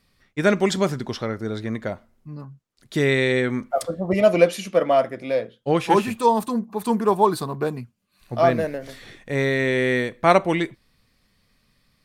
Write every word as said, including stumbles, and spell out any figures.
Ήταν πολύ συμπαθητικός χαρακτήρας γενικά. Ναι. Και... Αυτό που πήγε να δουλέψει στο σούπερ μάρκετ, λες. Όχι, όχι. όχι το, αυτό, αυτό που πυροβόλησαν, ο Μπένι. Α, ναι, ναι, ναι. Ε, πάρα πολύ...